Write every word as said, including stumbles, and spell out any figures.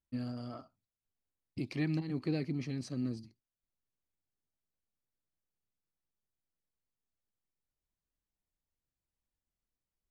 يا- يكرمنا يعني وكده، اكيد مش هننسى الناس دي.